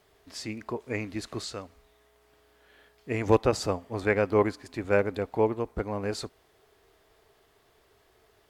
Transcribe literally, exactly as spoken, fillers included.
cinco em discussão. Em votação, os vereadores que estiverem de acordo permaneçam